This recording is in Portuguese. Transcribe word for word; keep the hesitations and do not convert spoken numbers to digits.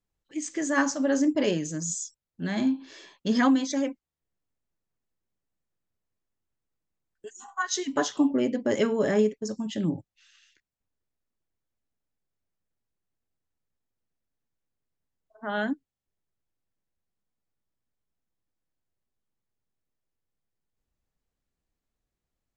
pesquisar sobre as empresas, né? E realmente a re- pode, pode concluir, depois eu, aí depois eu continuo. Aham.